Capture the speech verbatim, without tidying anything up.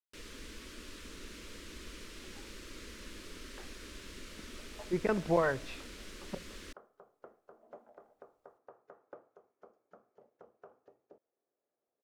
Pequeno porte.